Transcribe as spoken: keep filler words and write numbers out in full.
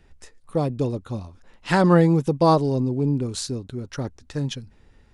cried Dolokhov, hammering with the bottle on the window sill to attract attention.